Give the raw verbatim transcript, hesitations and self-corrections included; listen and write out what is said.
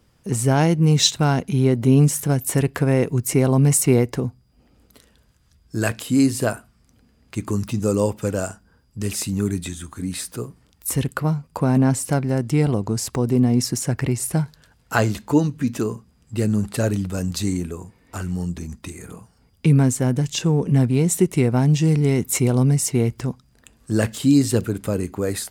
zajedništva i jedinstva crkve u cijelome svijetu. La Chiesa che continua l'opera del Signore Gesù Cristo, crkva koja nastavlja djelo Gospodina Isusa Krista, ha il compito di annunciare il Vangelo al mondo intero. Ima zadaću navijestiti evanđelje cijelome svijetu. La Chiesa per fare questo